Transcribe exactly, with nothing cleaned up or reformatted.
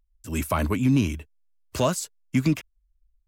find what you need. Plus, you can